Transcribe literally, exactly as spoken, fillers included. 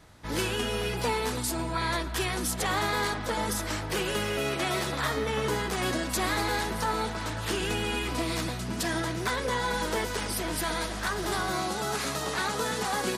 Leaving so I can't stop us bleeding. I need a little time for healing. Darling, I know that this is all I know. I will love you